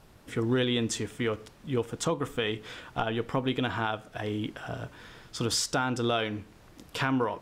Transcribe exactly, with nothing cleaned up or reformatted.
If you're really into your, your photography, uh, you're probably going to have a uh, sort of standalone camera